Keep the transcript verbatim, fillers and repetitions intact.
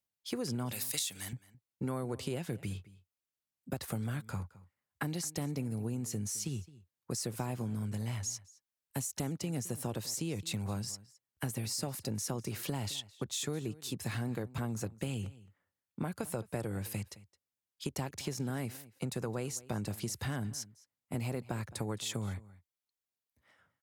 He was not a fisherman, nor would he ever be. But for Marco, understanding the winds and sea was survival nonetheless. As tempting as the thought of sea urchin was, as their soft and salty flesh would surely keep the hunger pangs at bay, Marco thought better of it. He tucked his knife into the waistband of his pants and headed back toward shore.